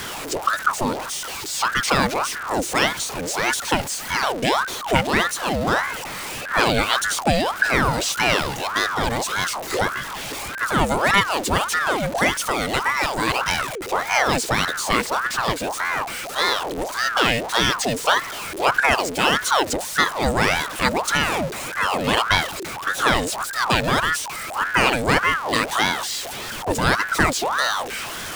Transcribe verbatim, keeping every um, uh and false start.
Microphones, superchargers, frames, and flash kits, beats, cabinets, and more. Are you into speed or speed? What is this? Overridden and twenty million brakes for your number one riding. For airless riding software charges. And my guarantee fee. Your card is guaranteed to fit your ride every time. Oh, what a bit. Because, my money's, I'm not a rubber, not cash. With all the parts you need.